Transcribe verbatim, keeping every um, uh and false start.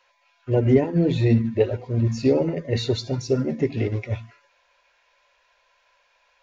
La diagnosi della condizione è sostanzialmente clinica.